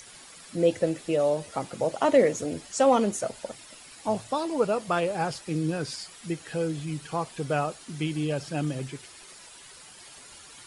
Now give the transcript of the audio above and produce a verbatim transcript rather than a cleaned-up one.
make them feel comfortable with others, and so on and so forth. I'll follow it up by asking this, because you talked about B D S M education.